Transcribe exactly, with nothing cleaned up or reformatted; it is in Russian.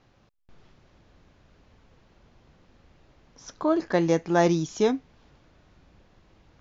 сколько лет ларисе